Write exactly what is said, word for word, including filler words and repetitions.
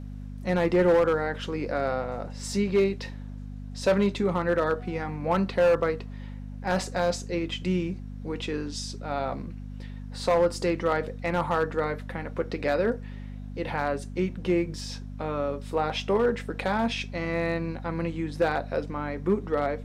And I did order actually a Seagate seventy-two hundred R P M one terabyte S S H D, which is um, solid state drive and a hard drive kind of put together. It has eight gigs of flash storage for cache, and I'm going to use that as my boot drive.